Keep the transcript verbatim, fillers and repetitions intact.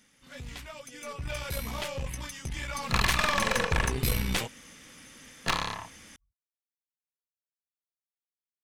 And you know you don't love them hoes when you get on the floor.